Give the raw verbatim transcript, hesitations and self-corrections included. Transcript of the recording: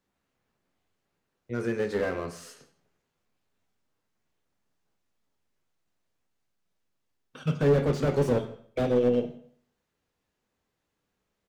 いや、全然違います。いや、こちらこそ、あの、